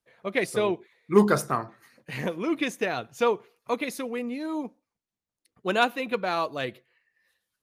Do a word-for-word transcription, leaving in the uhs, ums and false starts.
Okay, so, so Lucastown. Lucastown. So okay, so when you when I think about like